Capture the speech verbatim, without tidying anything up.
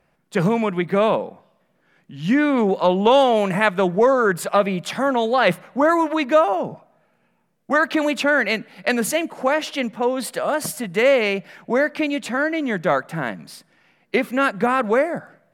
To whom would we go? You alone have the words of eternal life. Where would we go? Where can we turn? And, and the same question posed to us today, where can you turn in your dark times? If not God, where?